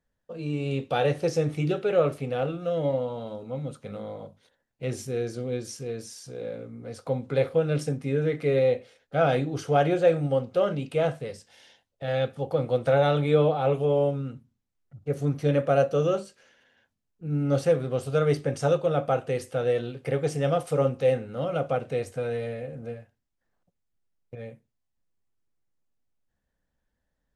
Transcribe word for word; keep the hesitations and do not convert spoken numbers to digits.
Y parece sencillo, pero al final no, vamos, que no. Es, es, es, es, eh, es complejo en el sentido de que, claro, hay usuarios, hay un montón. ¿Y qué haces? Eh, poco, encontrar algo, algo mm, que funcione para todos. No sé, vosotros habéis pensado con la parte esta del, creo que se llama front-end, ¿no? La parte esta de, de- de-